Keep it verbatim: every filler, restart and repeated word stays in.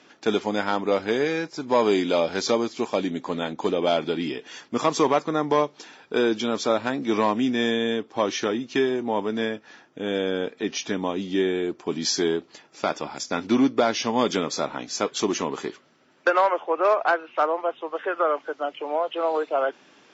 تلفن همراهت واویلا حسابت رو خالی میکنن، کلاهبرداریه. میخوام صحبت کنم با جناب سرهنگ رامین پاشایی که معاون اجتماعی پلیس فتا هستند. درود بر شما جناب سرهنگ، صبح شما بخیر. به نام خدا، عرض سلام و صبح بخیر دارم خدمت شما جناب آقای توکلی.